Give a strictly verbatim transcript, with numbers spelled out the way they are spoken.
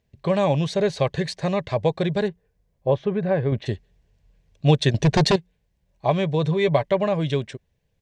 ଠିକଣା ଅନୁସାରେ ସଠିକ୍ ସ୍ଥାନ ଠାବ କରିବାରେ ଅସୁବିଧା ହେଉଛି। ମୁଁ ଚିନ୍ତିତ ଯେ ଆମେ ବୋଧହୁଏ ବାଟବଣା ହୋଇଯାଉଛୁ।